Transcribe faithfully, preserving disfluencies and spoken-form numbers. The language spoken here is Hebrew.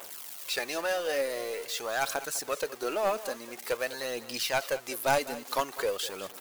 כשאני אומר שהוא היה אחת הסיבות הגדולות, אני מתכוון לגישת ה-divide and conquer שלו.